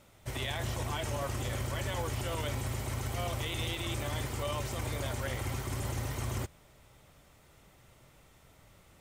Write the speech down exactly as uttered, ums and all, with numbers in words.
The actual idle R P M. Right now we're showing oh, eight eighty, nine twelve, something in that range.